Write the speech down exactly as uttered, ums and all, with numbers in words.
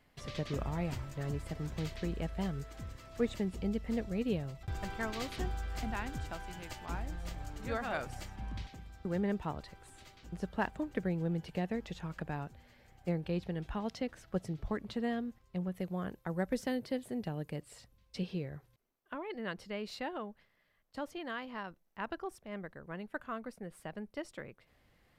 W R I R ninety-seven point three F M, Richmond's independent radio. I'm Carol Wilson. And I'm Chelsea Higgs-Wise, your, your host. host. Women in Politics. It's a platform to bring women together to talk about their engagement in politics, what's important to them, and what they want our representatives and delegates to hear. All right, and on today's show, Chelsea and I have Abigail Spanberger running for Congress in the seventh District.